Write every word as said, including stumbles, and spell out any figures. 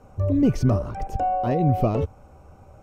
Mixmarkt. Einfach